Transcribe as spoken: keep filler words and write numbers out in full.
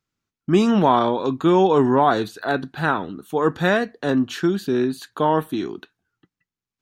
Meanwhile, a girl arrives at the pound for a pet and chooses Garfield.